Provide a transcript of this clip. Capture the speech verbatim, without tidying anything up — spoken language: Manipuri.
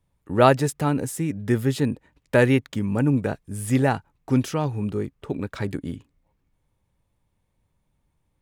ꯔꯥꯖꯁꯊꯥꯟ ꯑꯁꯤ ꯗꯤꯚꯤꯖꯟ ꯇꯔꯦꯠꯀꯤ ꯃꯅꯨꯡꯗ ꯖꯤꯂꯥ ꯀꯨꯟꯊ꯭ꯔꯥꯍꯨꯝꯗꯣꯏ ꯊꯣꯛꯅ ꯈꯥꯏꯗꯣꯛꯏ꯫